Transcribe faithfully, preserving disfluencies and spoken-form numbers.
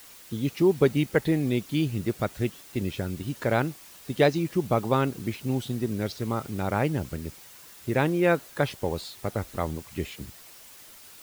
یہِ چھُ بدی پٮ۪ٹھ نیکی ہٕنٛدِ فتحٕچ تہِ نشاندہی کران تِکیازِ یہِ چھُ بھگوان وشنو سٕنٛدِ نرسمہا نارائنا بٔنِتھ ہرانیاکشپوَس فتح تراونُک جشن۔